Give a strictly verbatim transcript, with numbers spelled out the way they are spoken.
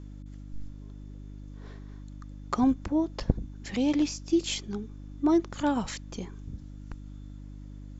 компот в реалистичном майнкрафте